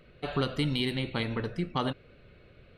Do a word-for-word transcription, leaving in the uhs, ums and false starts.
குளத்தின் நீரினை பயன்படுத்தி பதினெட்டு